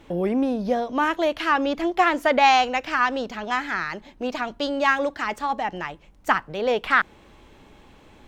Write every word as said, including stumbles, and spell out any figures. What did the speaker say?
โอ้ยมีเยอะมากเลยค่ะมีทั้งการแสดงนะคะมีทั้งอาหารมีทั้งปิ้งย่างลูกค้าชอบแบบไหนจัดได้เลยค่ะ